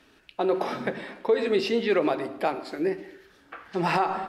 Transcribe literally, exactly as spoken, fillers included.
あの小泉進次郎まで行ったんですよね。まあ